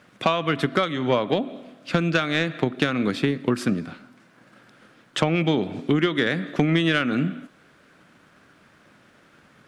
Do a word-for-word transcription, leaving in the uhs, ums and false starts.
파업을 즉각 유보하고 현장에 복귀하는 것이 옳습니다. 정부, 의료계, 국민이라는